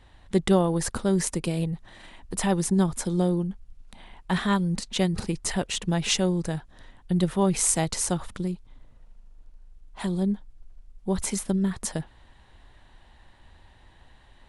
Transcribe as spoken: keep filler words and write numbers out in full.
The door was closed again, but I was not alone. A hand gently touched my shoulder, and a voice said softly, "Helen, what is the matter?"